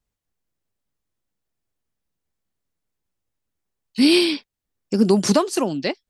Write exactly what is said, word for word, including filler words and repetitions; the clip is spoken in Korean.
야, 그 너무 부담스러운데?